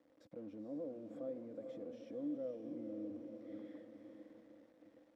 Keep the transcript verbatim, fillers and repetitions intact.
sprężynową, fajnie tak się rozciągał i